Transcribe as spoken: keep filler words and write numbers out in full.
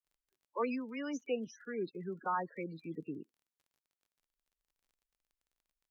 Or are you really staying true to who God created you to be?